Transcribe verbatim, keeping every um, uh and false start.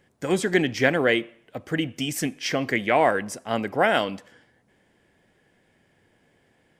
those are going to generate a pretty decent chunk of yards on the ground.